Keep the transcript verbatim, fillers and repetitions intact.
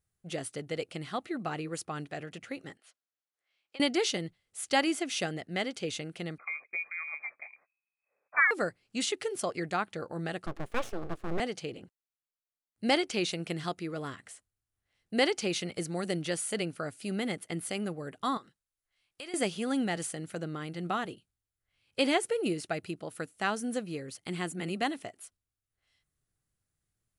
suggested that it can help your body respond better to treatments. In addition, studies have shown that meditation can improve. However, you should consult your doctor or medical professional before meditating. Meditation can help you relax. Meditation is more than just sitting for a few minutes and saying the word Om. It is a healing medicine for the mind and body. It has been used by people for thousands of years and has many benefits.